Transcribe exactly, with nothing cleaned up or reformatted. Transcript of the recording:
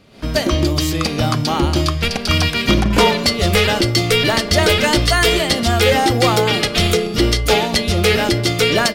No siga más. Oye, mira, la charca está llena de agua.